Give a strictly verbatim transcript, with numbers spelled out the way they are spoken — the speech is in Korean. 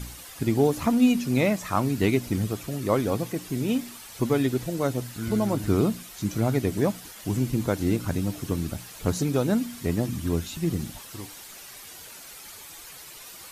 그리고 삼 위 중에 사 위 네 개 팀 해서 총 열여섯 개 팀이 조별리그 통과해서 음. 토너먼트 진출하게 되고요. 우승팀까지 가리는 구조입니다. 결승전은 내년 이월 십일입니다. 그렇군요.